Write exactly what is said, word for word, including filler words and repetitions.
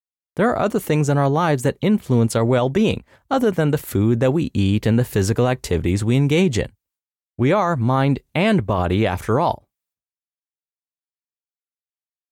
There are other things in our lives that influence our well-being, other than the food that we eat and the physical activities we engage in. We are mind and body after all.